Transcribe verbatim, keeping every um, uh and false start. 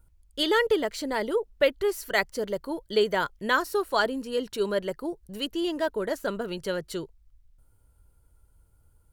ఇలాంటి లక్షణాలు పెట్రస్ ఫ్రాక్చర్లకు లేదా నాసోఫారింజియల్ ట్యూమర్లకు ద్వితీయంగా కూడా సంభవించవచ్చు.